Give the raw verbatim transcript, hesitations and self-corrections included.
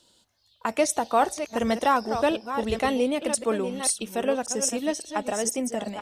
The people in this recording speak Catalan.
Aquest acord permetrà a Google publicar en línia aquests volums i fer-los accessibles a través d'Internet.